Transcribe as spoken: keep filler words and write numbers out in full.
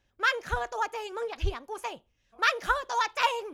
มันคือตัวจริงมึงอย่าเถียงกูสิมันคือตัวจริง